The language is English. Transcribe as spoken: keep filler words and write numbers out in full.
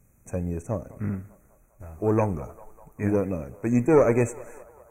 ten years' time, mm. no. or longer. Yeah. You don't know. But you do, I guess,